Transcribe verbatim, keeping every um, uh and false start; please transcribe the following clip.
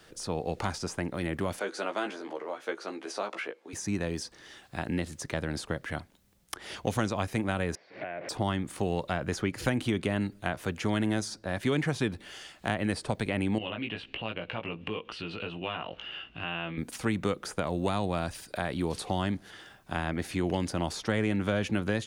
So, or pastors think, oh, you know, do I focus on evangelism or do I focus on discipleship? We see those uh, knitted together in Scripture. Well, friends, I think that is uh, time for uh, this week. Thank you again uh, for joining us. Uh, if you're interested uh, in this topic anymore, let me just plug a couple of books as, as well. Um, three books that are well worth uh, your time. Um, if you want an Australian version of this,